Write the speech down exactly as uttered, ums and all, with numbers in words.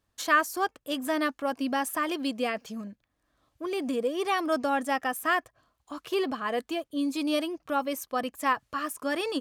शाश्वत एकजना प्रतिभाशाली विद्यार्थी हुन्! उनले धेरै राम्रो दर्जाका साथ अखिल भारतीय इन्जिनियरिङ प्रवेश परीक्षा पास गरे नि।